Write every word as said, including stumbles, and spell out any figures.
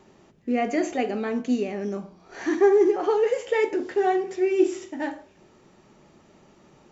we are just like a monkey, I don't know. We always like to climb trees